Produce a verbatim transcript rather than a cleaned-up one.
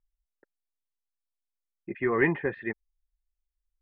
If you are interested in